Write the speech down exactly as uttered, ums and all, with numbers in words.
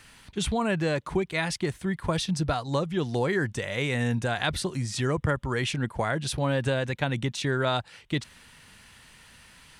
Just wanted to quick ask you three questions about Love Your Lawyer Day, and uh, absolutely zero preparation required. Just wanted to, to kind of get your uh, get.